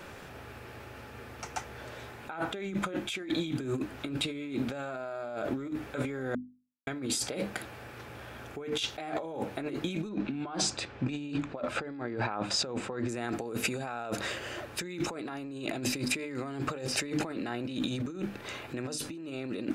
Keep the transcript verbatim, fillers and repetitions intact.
After you put your eBoot into the root of your memory stick, which, uh, oh, and the eBoot must be what firmware you have. So for example, if you have three point ninety M three three, you're going to put a three point ninety eBoot, and it must be named in